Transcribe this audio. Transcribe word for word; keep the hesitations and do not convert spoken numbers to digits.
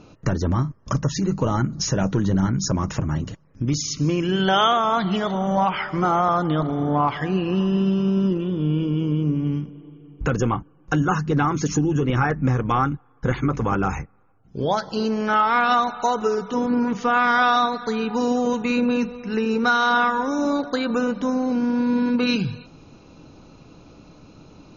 तर्जमा और तफसीर कुरान सिरातुल जनान समात फरमाएंगे। बिस्मिल्लाहिर्रहमानिर्रहीम। तर्जमा, अल्लाह के नाम से शुरू जो निहायत मेहरबान रहमत वाला है। वइन आक़बतुम फ़आक़िबू बिमिस्लि मा उक़िबतुम बिह।